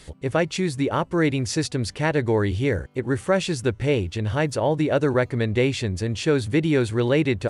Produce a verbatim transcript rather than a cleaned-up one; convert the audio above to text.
If I choose the operating systems category here, it refreshes the page and hides all the other recommendations and shows videos related to